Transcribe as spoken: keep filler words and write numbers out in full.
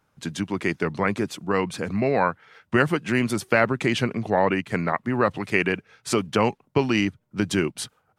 to duplicate their blankets, robes, and more. Barefoot Dreams' fabrication and quality cannot be replicated, so don't believe the dupes.